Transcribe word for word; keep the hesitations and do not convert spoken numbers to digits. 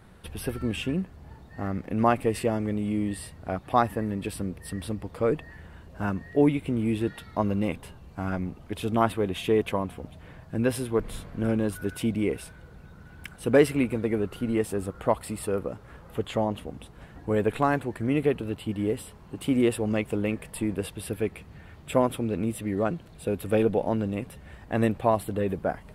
specific machine. Um, in my case here I'm going to use uh, Python and just some, some simple code, um, or you can use it on the net, um, which is a nice way to share transforms, and this is what's known as the T D S. So basically you can think of the T D S as a proxy server for transforms, where the client will communicate with the T D S, the T D S will make the link to the specific transform that needs to be run, so it's available on the net, and then pass the data back.